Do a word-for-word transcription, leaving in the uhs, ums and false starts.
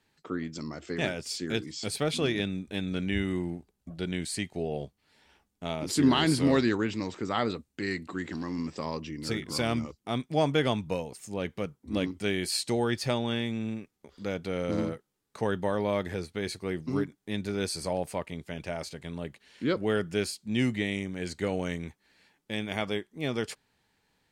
Creed's in my favorite yeah, it's, series, it's, especially in in the new the new sequel. Uh, See, series, mine's so. more the originals because I was a big Greek and Roman mythology nerd. See, so I'm, I'm well, I'm big on both. Like, but mm-hmm. like the storytelling that uh, mm-hmm. Cory Barlog has basically mm-hmm. written into this is all fucking fantastic, and like yep. where this new game is going, and how they, you know, they're